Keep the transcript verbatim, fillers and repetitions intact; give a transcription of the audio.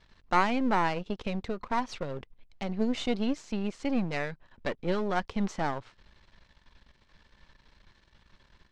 By and by he came to a crossroad, and who should he see sitting there but Ill Luck himself.